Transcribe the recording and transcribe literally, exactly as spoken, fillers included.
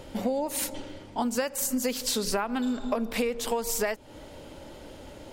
Hof und setzten sich zusammen, und Petrus setzte